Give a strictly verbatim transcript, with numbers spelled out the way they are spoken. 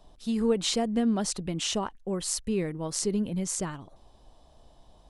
He who had shed them must have been shot or speared while sitting in his saddle.